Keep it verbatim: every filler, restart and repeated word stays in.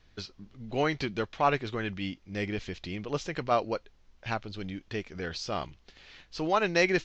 is going to, their product is going to be negative fifteen. But let's think about what happens when you take their sum. So one and negative